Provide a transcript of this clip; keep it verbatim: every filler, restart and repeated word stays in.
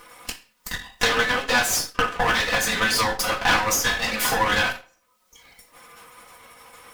There were no deaths reported as a result of Allison in Florida.